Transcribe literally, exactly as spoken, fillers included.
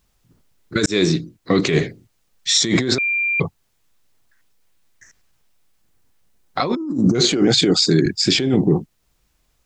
Vas-y, vas-y. Ok. Je sais que ça. Ah oui, bien sûr, bien sûr, c'est c'est chez nous, quoi.